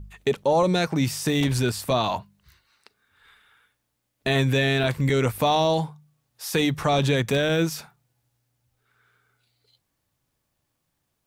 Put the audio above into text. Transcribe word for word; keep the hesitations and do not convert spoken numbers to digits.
it automatically saves this file. And then I can go to File, Save Project As.